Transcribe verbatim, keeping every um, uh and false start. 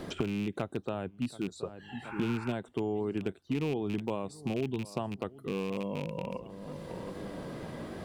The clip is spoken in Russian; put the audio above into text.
что ли, как это описывается. Я не знаю, кто редактировал, либо Сноуден сам так... Э,